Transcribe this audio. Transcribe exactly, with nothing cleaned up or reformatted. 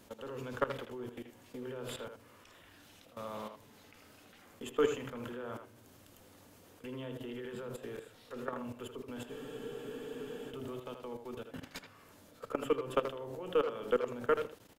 дорожная карта будет являться источником для принятия и реализации программ «Доступность» до двадцатого года. К концу двадцатого года дорожная карта